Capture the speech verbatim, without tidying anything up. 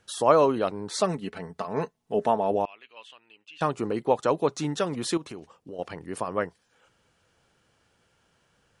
所有人生而平等。奧巴馬話呢個信念支撐住美國走過戰爭與蕭條，和平與繁榮。